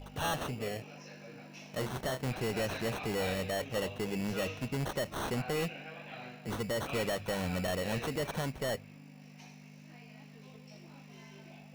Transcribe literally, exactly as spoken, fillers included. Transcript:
Possible. I was talking to a guest yesterday about productivity, and he's like, keeping stuff simple is the best way I got done about it. Once it gets complex,